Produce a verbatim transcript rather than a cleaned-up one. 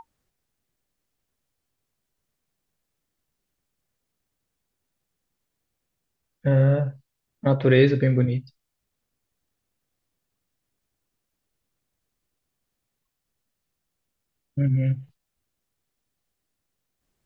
Ah, natureza, bem bonito. Uhum.